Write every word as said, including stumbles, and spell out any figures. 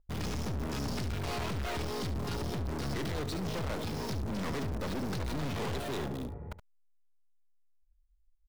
eme ochenta Radio, noventa punto cinco F M.